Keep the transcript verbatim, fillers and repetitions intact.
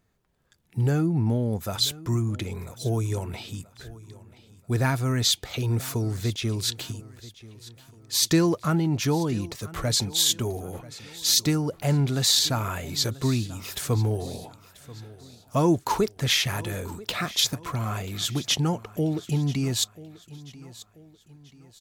No more thus brooding o'er yon heap, with avarice painful vigils keep. Still unenjoyed the present store, still endless sighs are breathed for more. Oh, quit the shadow, catch the prize, which not all India's